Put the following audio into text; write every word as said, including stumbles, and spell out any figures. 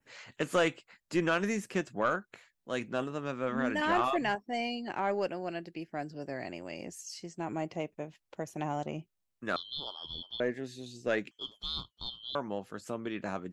It's like, do none of these kids work? Like, none of them have ever had a not job? Not for nothing. I wouldn't have wanted to be friends with her anyways. She's not my type of personality. No. I just was just like, normal for somebody to have a